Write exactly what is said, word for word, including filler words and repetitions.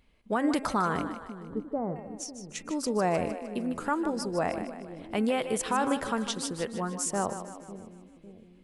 One decline, descends, trickles away, even crumbles away, and yet is hardly conscious of it oneself.